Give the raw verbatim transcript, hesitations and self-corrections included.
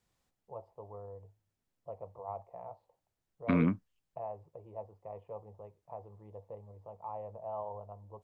what's the word, like a broadcast, right? Mm-hmm. As he has this guy show up and he's like, has him read a thing where he's like, I am L and I'm looking